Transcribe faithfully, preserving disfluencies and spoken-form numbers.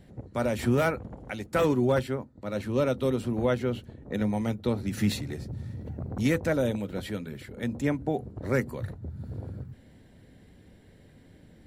para ayudar al Estado uruguayo, para ayudar a todos los uruguayos en los momentos difíciles. Y esta es la demostración de ello, en tiempo récord.